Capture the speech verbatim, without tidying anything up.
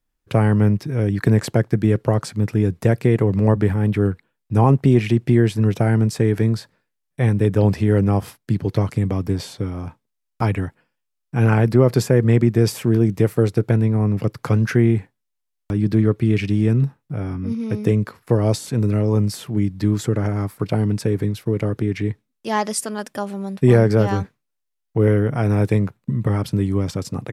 retirement, uh, you can expect to be approximately a decade or more behind your non-PhD peers in retirement savings, and they don't hear enough people talking about this uh, either. And I do have to say, maybe this really differs depending on what country uh, you do your PhD in. Um, mm-hmm. I think for us in the Netherlands, we do sort of have retirement savings for with our PhD. Yeah, the standard government one. Yeah, exactly. Yeah. Where, and I think perhaps in the U S that's not the